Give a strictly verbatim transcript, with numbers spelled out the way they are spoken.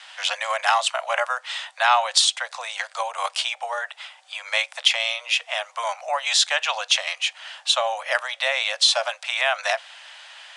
there's a new announcement, whatever. Now it's strictly you go to a keyboard, you make the change, and boom. Or you schedule a change. So every day at seven p m that